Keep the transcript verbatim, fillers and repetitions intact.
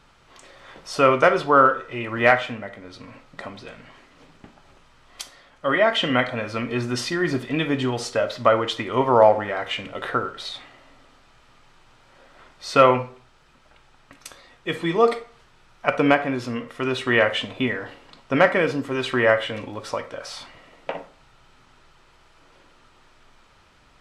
So that is where a reaction mechanism comes in. A reaction mechanism is the series of individual steps by which the overall reaction occurs. So if we look at the mechanism for this reaction here, the mechanism for this reaction looks like this.